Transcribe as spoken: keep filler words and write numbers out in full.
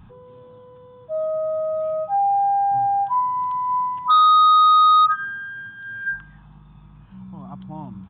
Well, I plumbed.